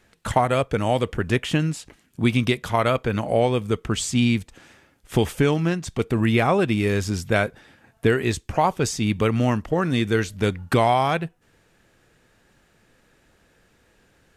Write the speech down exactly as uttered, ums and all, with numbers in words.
caught up in all the predictions. We can get caught up in all of the perceived fulfillments. But the reality is, is that there is prophecy, but more importantly, there's the God